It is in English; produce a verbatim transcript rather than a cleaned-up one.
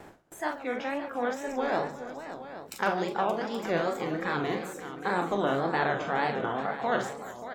So your journey course as well. I will leave all the details in the comments uh, below about our tribe and all of our courses.